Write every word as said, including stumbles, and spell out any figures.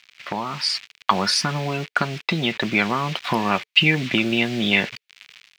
For us, our sun will continue to be around for a few billion years.